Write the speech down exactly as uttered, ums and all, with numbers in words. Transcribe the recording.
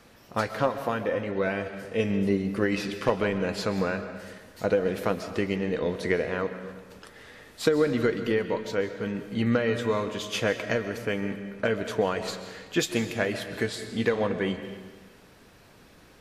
I can't find it anywhere in the grease. It's probably in there somewhere. I don't really fancy digging in it all to get it out. So when you've got your gearbox open, you may as well just check everything over twice, just in case, because you don't want to be